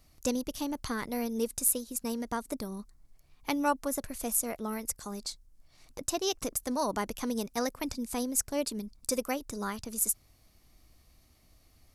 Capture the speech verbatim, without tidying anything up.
Demi became a partner and lived to see his name above the door, and Rob was a professor at Lawrence College. But Teddy eclipsed them all by becoming an eloquent and famous clergyman, to the great delight of his